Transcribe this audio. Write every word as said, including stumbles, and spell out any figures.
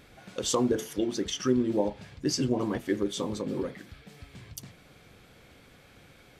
a song that flows extremely well. This is one of my favorite songs on the record.